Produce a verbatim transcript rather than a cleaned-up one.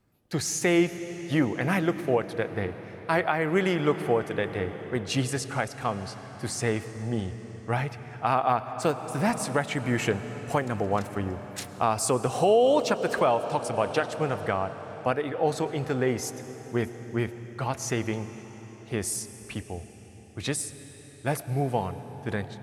to save you. And I look forward to that day. I, I really look forward to that day when Jesus Christ comes to save me, right? Uh, uh, so, so that's retribution, point number one for you. Uh, so the whole chapter twelve talks about judgment of God, but it also interlaced with, with God saving His people, which is, let's move on to the